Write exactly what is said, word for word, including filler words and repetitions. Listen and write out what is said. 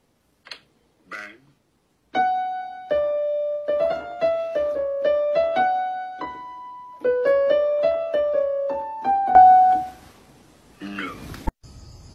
Bang.